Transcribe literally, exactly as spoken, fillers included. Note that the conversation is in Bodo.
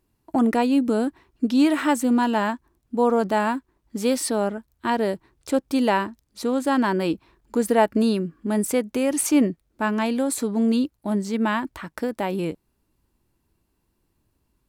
अनगायैबो गिर हाजोमाला, बर'दा, जेसर आरो चटिला ज' जानानै गुजरातनि मोनसे देरसिन बाङाइल' सुबुंनि अनजिमा थाखो दायो।